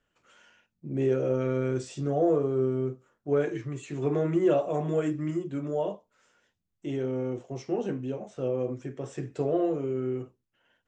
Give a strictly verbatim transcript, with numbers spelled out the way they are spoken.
Mais euh, sinon, euh, ouais, je m'y suis vraiment mis à un mois et demi, deux mois. Et euh, franchement, j'aime bien, ça me fait passer le temps. euh,